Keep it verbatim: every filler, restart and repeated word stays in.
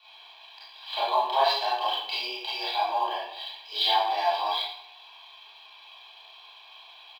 Fue compuesta por ti, Tierra Mora y Jaume Amor.